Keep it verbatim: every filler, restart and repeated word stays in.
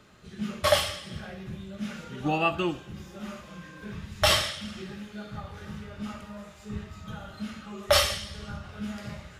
Głowa w dół.